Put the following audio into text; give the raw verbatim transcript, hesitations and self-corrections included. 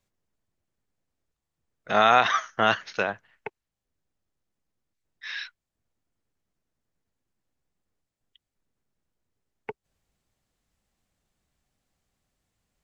Ah, ah, tá.